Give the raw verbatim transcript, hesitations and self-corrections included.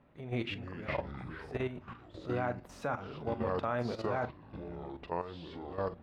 in Haitian Creole. Say glad sal one more time, glad. One more time, glad.